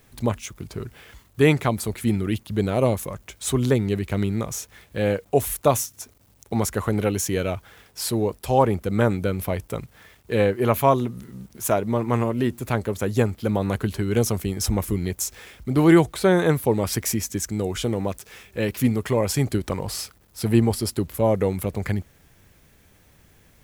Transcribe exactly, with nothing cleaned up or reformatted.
ett machokultur. Det är en kamp som kvinnor och icke-binära har fört så länge vi kan minnas. Eh, oftast, om man ska generalisera, så tar inte män den fighten. Eh, I alla fall, så här, man, man har lite tankar om så här gentlemannakulturen som, fin- som har funnits. Men då var det också en, en form av sexistisk notion om att eh, kvinnor klarar sig inte utan oss. Så vi måste stå upp för dem för att de kan inte